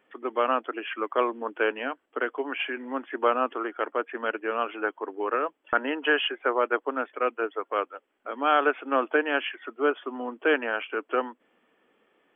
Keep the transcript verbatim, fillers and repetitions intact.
Banatului și local Muntenia, precum și în munții Banatului, Carpații Meridionali și de Curbură, va ninge și se va depune strat de zăpadă. Mai ales în Oltenia și sud-vestul Muntenia așteptăm